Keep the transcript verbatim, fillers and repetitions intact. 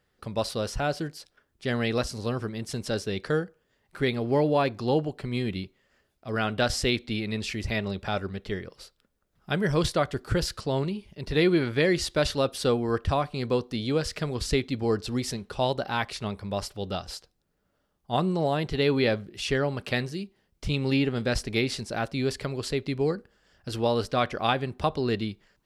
combustible hazards, generate lessons learned from incidents as they occur, creating a worldwide global community around dust safety and industries handling powdered materials. I'm your host, Doctor Chris Cloney, and today we have a very special episode where we're talking about the U S Chemical Safety Board's recent call to action on combustible dust. On the line today we have Cheryl McKenzie, Team Lead of Investigations at the U S Chemical Safety Board, as well as Doctor Ivan Papalides,